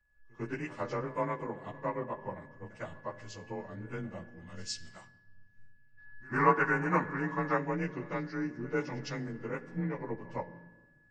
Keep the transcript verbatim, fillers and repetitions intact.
그들이 가자를 떠나도록 압박을 받거나 그렇게 압박해서도 안 된다고 말했습니다. 뮬러 대변인은 블링컨 장관이 극단주의 유대 정착민들의 폭력으로부터